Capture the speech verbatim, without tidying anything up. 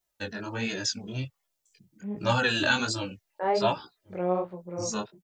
الجنوبية اسمه إيه؟ مم. نهر الأمازون. ايوه، صح؟ برافو برافو. بالظبط.